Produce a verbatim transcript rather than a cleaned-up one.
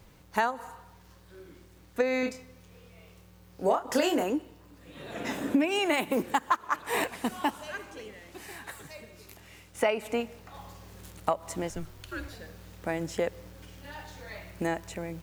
Health? Food? What? Cleaning? Meaning? Safety? Optimism? Friendship? Friendship? Nurturing? Nurturing.